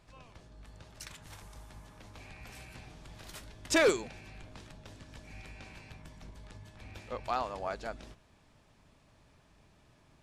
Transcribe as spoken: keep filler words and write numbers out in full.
Two! Oh, I don't know why I jumped.